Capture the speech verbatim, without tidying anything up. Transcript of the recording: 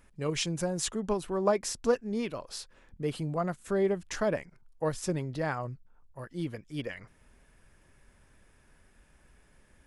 Notions and scruples were like split needles, making one afraid of treading, or sitting down, or even eating.